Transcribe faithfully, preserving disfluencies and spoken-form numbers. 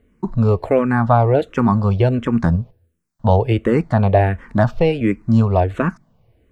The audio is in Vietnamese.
ngừa coronavirus cho mọi người dân trong tỉnh. Bộ Y tế Canada đã phê duyệt nhiều loại vaccine